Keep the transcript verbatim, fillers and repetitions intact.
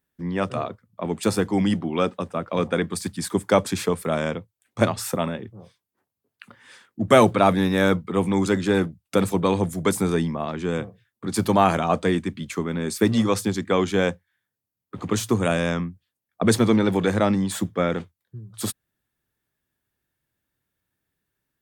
a tak. A občas jako umí bullet a tak, ale tady prostě tiskovka, přišel frajer, úplně nasranej. Úplně oprávněně rovnou řekl, že ten fotbal ho vůbec nezajímá, že proč se to má hrát, tady ty píčoviny. Svědík vlastně říkal, že jako proč to hrajem, aby jsme to měli odehraný, super. Co